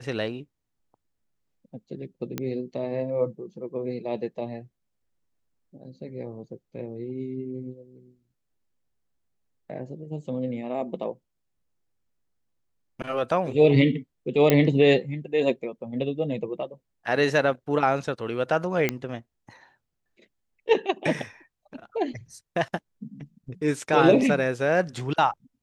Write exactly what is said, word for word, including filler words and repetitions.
से लाएगी। अच्छा जी, खुद भी हिलता है और दूसरों को भी हिला देता है। ऐसा क्या हो सकता है भाई? ऐसा तो सर समझ नहीं आ रहा, आप बताओ। मैं बताऊं? कुछ और हिंट, कुछ और हिंट दे, हिंट दे सकते हो तो हिंट दे दो, नहीं तो बता दो। अरे सर अब पूरा आंसर थोड़ी बता दूंगा हिंट में। इसका चलो। आंसर है सर झूला।